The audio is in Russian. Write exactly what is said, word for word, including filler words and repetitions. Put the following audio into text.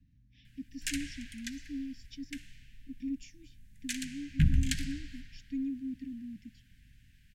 Это замечательно. Если я сейчас отключусь, то моего этого интернета что не будет работать.